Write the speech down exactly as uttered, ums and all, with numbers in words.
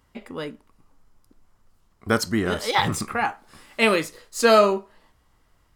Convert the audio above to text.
like that's B S. Yeah, it's crap. Anyways, so